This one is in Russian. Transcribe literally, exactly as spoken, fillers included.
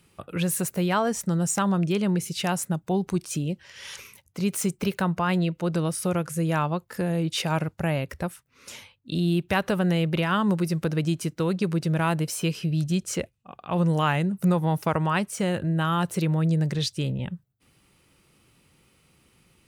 уже состоялось, но на самом деле мы сейчас на полпути. тридцать три компании подало сорок заявок эйч ар-проектов. И пятого ноября мы будем подводить итоги, будем рады всех видеть онлайн в новом формате на церемонии награждения.